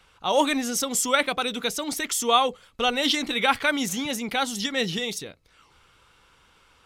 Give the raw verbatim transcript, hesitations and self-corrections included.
A Organização Sueca para a Educação Sexual planeja entregar camisinhas em casos de emergência.